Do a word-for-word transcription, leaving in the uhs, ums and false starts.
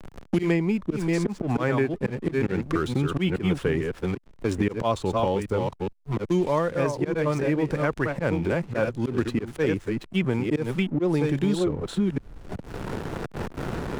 We may meet with simple-minded and ignorant persons weak in the faith, as the Apostle calls them, who are as yet unable to apprehend that liberty of faith, even if willing to do so.